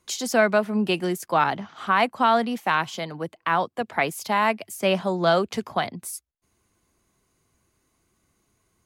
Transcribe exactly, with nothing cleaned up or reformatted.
DeSorbo from Giggly Squad. High quality fashion without the price tag. Say hello to Quince.